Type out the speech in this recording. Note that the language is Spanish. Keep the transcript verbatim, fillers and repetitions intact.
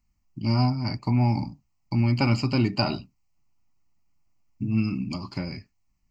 Ah, es como, como internet satelital. Mm, ok.